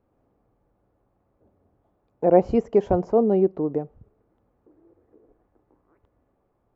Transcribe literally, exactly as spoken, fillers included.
российский шансон на ютубе